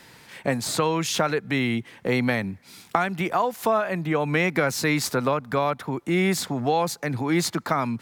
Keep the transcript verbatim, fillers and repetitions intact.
And so shall it be. Amen. I am the Alpha and the Omega, says the Lord God, who is, who was, and who is to come,